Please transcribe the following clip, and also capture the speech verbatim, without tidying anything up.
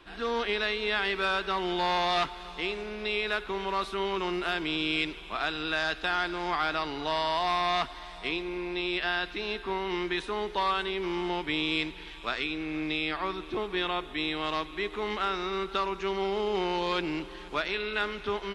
أدوا إلي عباد الله إني لكم رسول أمين وألا تعلوا على الله إني آتيكم بسلطان مبين وإني عذت بربي وربكم أن ترجمون وإن لم تؤمنوا